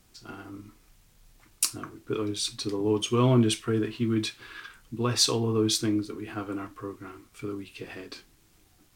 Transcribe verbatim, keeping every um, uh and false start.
Um, uh, we put those to the Lord's will and just pray that he would bless all of those things that we have in our programme for the week ahead.